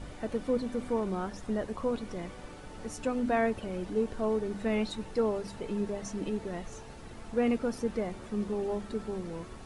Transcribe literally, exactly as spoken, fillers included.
at the foot of the foremast and at the quarter-deck, a strong barricade, loopholed and furnished with doors for ingress and egress, ran across the deck from bulwark to bulwark.